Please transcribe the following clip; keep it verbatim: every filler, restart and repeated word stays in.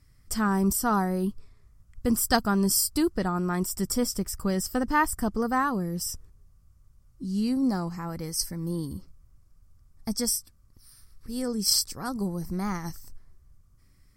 Time, sorry. Been stuck on this stupid online statistics quiz for the past couple of hours. You know how it is for me. I just really struggle with math.